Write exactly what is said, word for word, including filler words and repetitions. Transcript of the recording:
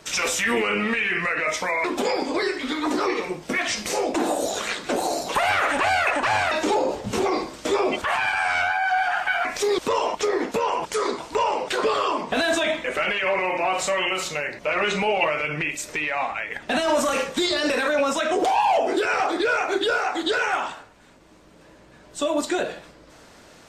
Just you and me, Megatron. You bitch. And then it's like, if any Autobots are listening, there is more than meets the eye. And then it was like, the end, and everyone's like, whoa, yeah, yeah, yeah, yeah. So it was good.